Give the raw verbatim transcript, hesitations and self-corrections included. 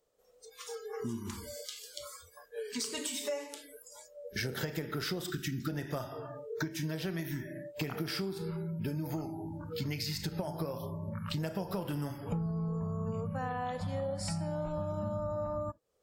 Hmm. Qu'est-ce que tu fais? Je crée quelque chose que tu ne connais pas, que tu n'as jamais vu, quelque chose de nouveau, qui n'existe pas encore, qui n'a pas encore de nom.